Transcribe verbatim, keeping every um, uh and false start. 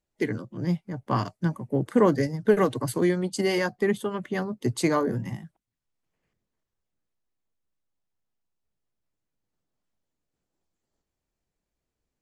てるのとね、やっぱなんかこう、プロでね、プロとかそういう道でやってる人のピアノって違うよね。